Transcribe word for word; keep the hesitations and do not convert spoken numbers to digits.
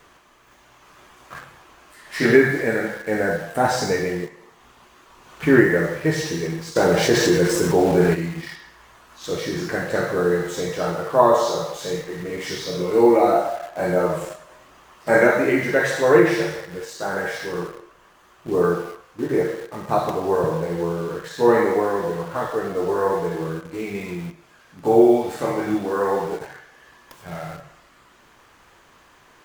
She lived in a, in a fascinating period of history in Spanish history. That's the Golden Age. So she was a contemporary of Saint John of the Cross, of Saint Ignatius of Loyola, and of and of the age of exploration. The Spanish were were really on top of the world. They were exploring the world, they were conquering the world, they were gaining gold from the New World. Uh,